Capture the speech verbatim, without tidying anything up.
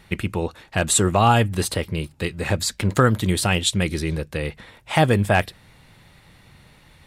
People have survived this technique. They, they have confirmed to New Scientist magazine that they have, in fact,